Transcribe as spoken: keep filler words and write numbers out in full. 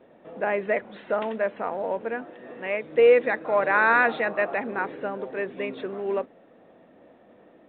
da execução dessa obra, né? Teve a coragem, a determinação do presidente Lula